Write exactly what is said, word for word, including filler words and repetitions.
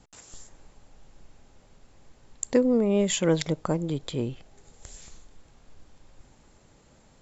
ты умеешь развлекать детей